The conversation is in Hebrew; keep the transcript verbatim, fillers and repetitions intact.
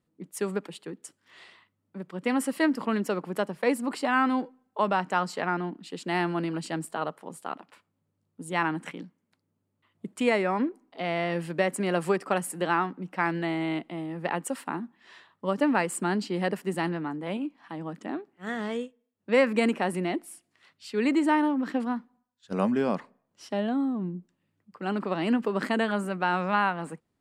עיצוב בפשטות. ופרטים נוספים תוכלו למצוא בקבוצת הפייסבוק שלנו, או באתר שלנו, ששניהם עונים לשם סטארט-אפ פור סטארט-אפ. אז יאללה, נתחיל. איתי היום, ובעצם ילוו את כל הסדרה מכאן ועד סופה, רותם וייסמן, שהיא Head of Design ב-Monday. היי רותם. היי. ויבגני קזינץ, שהוא לי דיזיינר בחברה. שלום ליאור. שלום. כולנו כבר היינו פה בחדר הזה בעבר, אז